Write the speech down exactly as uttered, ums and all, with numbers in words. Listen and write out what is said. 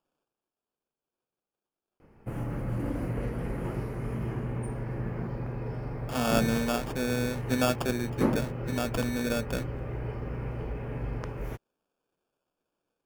हिमाचल हिमाचल में रहता